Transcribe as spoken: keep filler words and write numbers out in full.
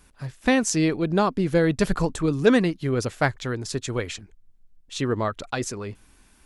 I fancy it would not be very difficult to eliminate you as a factor in the situation, she remarked icily.